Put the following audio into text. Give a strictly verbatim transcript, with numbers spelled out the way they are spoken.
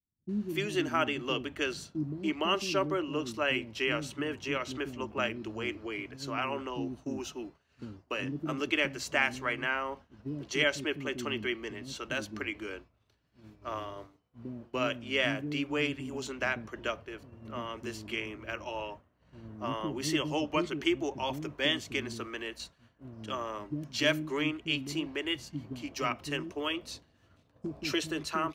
confusing how they look, because Iman Shumpert looks like J R Smith. J R Smith looked like Dwayne Wade. So I don't know who's who. But I'm looking at the stats right now. J R Smith played twenty-three minutes, so that's pretty good. Um, but yeah, D Wade, he wasn't that productive um, this game at all. Uh, we see a whole bunch of people off the bench getting some minutes. Um, Jeff Green, eighteen minutes. He dropped ten points. Tristan Thompson.